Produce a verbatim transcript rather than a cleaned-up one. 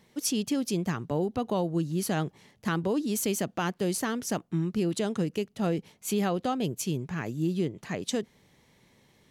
次挑戰譚寶，不過會議上譚寶以四十八對三十五票將佢擊退。事後多名前排議員提出